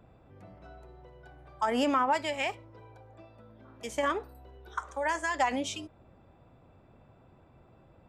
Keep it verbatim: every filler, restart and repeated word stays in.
और ये मावा जो है इसे हम थोड़ा सा गार्निशिंग